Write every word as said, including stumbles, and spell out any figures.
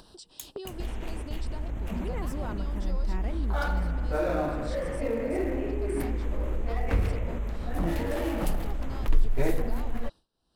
e o vice-presidente da República. Na reunião de hoje, o ministro da Justiça e Segurança Pública, Sérgio Moro, participou, retornando de Portugal